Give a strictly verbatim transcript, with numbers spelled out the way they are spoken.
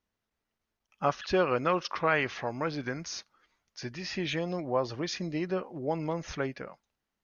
After an outcry from residents, the decision was rescinded one month later.